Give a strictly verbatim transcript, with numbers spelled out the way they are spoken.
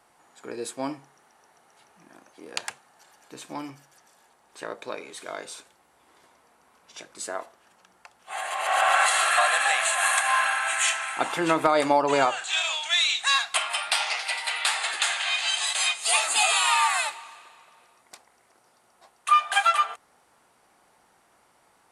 Let's go to this one. Uh, yeah, this one. That's how it plays, guys. Let's check this out. I've turned the volume all the way up.